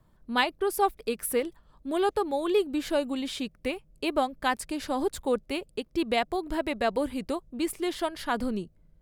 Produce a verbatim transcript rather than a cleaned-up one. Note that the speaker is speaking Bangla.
মাইক্রোসফট এক্সেল মূলত মৌলিক বিষয়গুলি শিখতে এবং কাজকে সহজ করতে একটি ব্যাপকভাবে ব্যবহৃত বিশ্লেষণ সাধনী।